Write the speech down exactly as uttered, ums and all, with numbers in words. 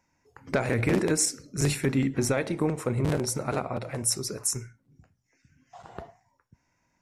Daher gilt es, sich für die Beseitigung von Hindernissen aller Art einzusetzen.